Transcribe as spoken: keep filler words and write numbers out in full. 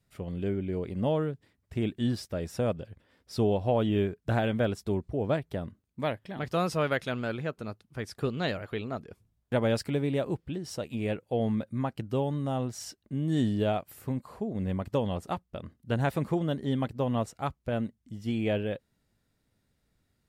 från Luleå i norr till Ystad i söder, så har ju det här en väldigt stor påverkan. Verkligen. McDonald's har ju verkligen möjligheten att faktiskt kunna göra skillnad ju. Grabbar, jag skulle vilja upplysa er om McDonald's nya funktion i McDonald's-appen. Den här funktionen i McDonald's-appen ger